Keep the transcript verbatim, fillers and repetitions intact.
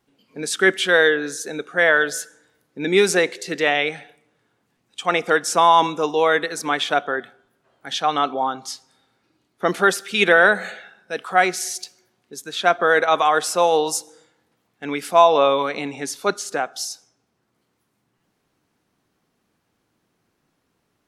In the scriptures, in the prayers, in the music today, the twenty-third Psalm, the Lord is my shepherd, I shall not want. From First Peter, that Christ is the shepherd of our souls, and we follow in his footsteps.